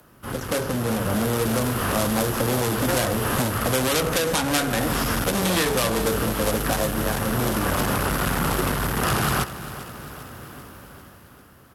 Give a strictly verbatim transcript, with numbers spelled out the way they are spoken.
कसं काय समजून नका मी एकदम माझी सगळी ओळखीची आहे. आता ओळख काय सांगणार नाही पण मी येतो अगोदर तुमच्याकडे काय आहे.